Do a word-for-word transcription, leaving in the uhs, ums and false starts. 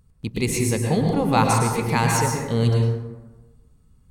e precisa comprovar sua eficácia ano